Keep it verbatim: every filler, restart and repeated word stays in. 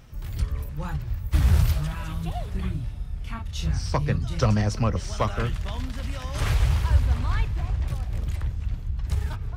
One. Round three. Capture. Fucking dumbass motherfucker.